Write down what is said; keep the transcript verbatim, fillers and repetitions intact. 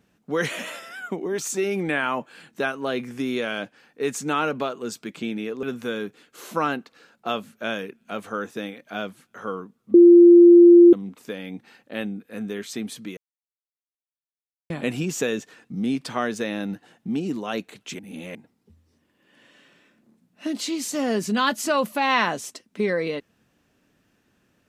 we're we're seeing now that like the uh, it's not a buttless bikini. It looked at the front of uh, of her thing of her thing, and and there seems to be. Yeah. And he says, "Me Tarzan, me like Jenny Ann." And she says, "Not so fast." Period.